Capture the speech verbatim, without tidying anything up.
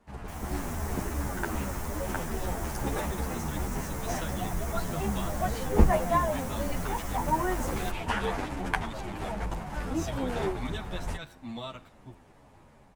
Сегодня у меня в гостях Марк